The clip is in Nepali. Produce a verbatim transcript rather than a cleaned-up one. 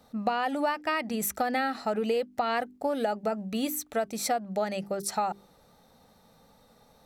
बालुवाका ढिस्कनाहरूले पार्कको लगभग बिस प्रतिशत बनेको छ।